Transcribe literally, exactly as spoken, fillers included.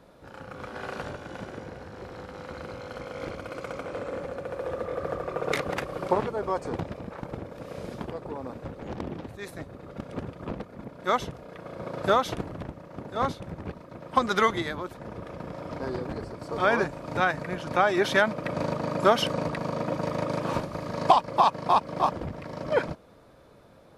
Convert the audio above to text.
Pogledaj bače. Kako ona. Stisni. Još? Još? Još? Onda drugi je, bud. Ne, jebi ga se sad. Ajde, daj, nižu taj, još jedan. Još?